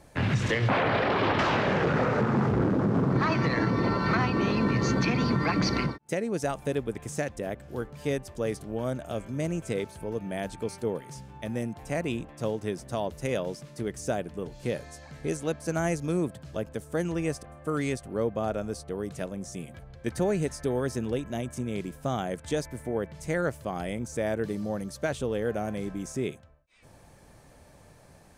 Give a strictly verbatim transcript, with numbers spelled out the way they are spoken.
Hi there, my name is Teddy Ruxpin. Teddy was outfitted with a cassette deck where kids placed one of many tapes full of magical stories. And then Teddy told his tall tales to excited little kids. His lips and eyes moved like the friendliest, furriest robot on the storytelling scene. The toy hit stores in late nineteen eighty-five, just before a terrifying Saturday morning special aired on A B C.